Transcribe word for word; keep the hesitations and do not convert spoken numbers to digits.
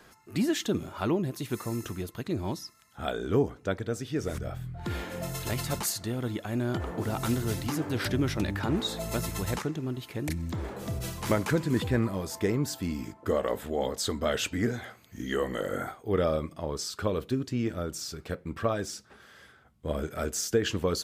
Diese Stimme, hallo und herzlich willkommen, Tobias Brecklinghaus. Hallo, danke, dass ich hier sein darf. Vielleicht hat der oder die eine oder andere diese Stimme schon erkannt. Ich weiß nicht, woher könnte man dich kennen? Man könnte mich kennen aus Games wie God of War zum Beispiel, Junge, oder aus Call of Duty als Captain Price, als Station Voice